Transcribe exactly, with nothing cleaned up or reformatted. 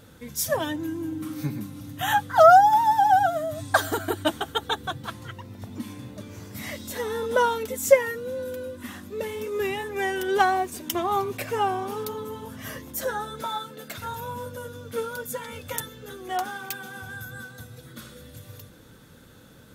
ฉันเธอมองที่ฉันไม่เหมือนเวลาจะมองเขาเธอมองดูเขามันรู้ใจกันนาน